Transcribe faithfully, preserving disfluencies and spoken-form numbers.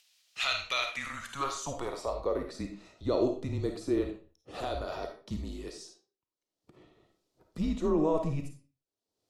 Hän päätti ryhtyä supersankariksi ja otti nimekseen Hämähäkkimies. Peter laati